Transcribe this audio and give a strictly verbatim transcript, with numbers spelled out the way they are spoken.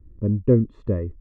then don't stay.